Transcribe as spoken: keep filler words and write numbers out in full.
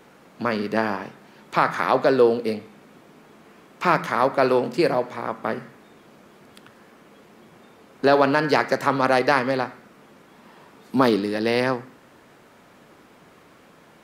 ไม่ได้ผ้าขาวกะโลงเองผ้าขาวกะโลงที่เราพาไปแล้ววันนั้นอยากจะทำอะไรได้ไหมล่ะไม่เหลือแล้ว